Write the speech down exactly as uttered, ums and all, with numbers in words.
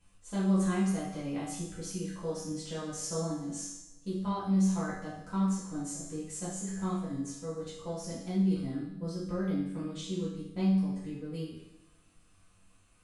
Several times that day, as he perceived Coulson's jealous sullenness, he thought in his heart that the consequence of the excessive confidence for which Coulson envied him was a burden from which he would be thankful to be relieved.